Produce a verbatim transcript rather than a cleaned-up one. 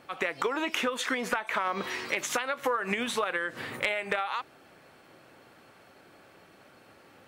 that. Go to the kill screens dot com and sign up for our newsletter, and uh,